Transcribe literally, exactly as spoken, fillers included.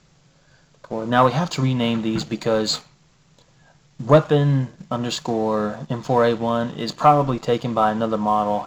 Now we have to rename these because weapon underscore M four A one is probably taken by another model,